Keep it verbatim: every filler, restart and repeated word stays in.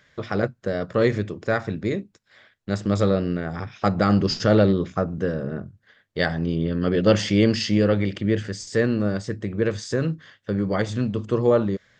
حالات برايفت وبتاع في البيت. ناس مثلا حد عنده شلل، حد يعني ما بيقدرش يمشي، راجل كبير في السن، ست كبيرة في السن، فبيبقوا عايزين الدكتور هو اللي